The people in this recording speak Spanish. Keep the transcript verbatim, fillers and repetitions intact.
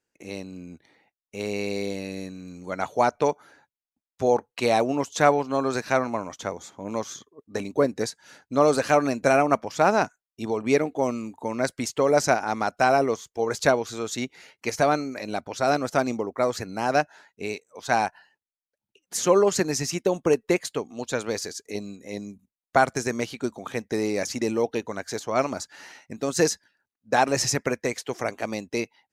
en en Guanajuato, porque a unos chavos no los dejaron, bueno, unos chavos, a unos delincuentes, no los dejaron entrar a una posada y volvieron con, con unas pistolas a, a matar a los pobres chavos, eso sí, que estaban en la posada, no estaban involucrados en nada, eh, o sea, solo se necesita un pretexto muchas veces en, en partes de México y con gente de, así de loca y con acceso a armas. Entonces, darles ese pretexto, francamente,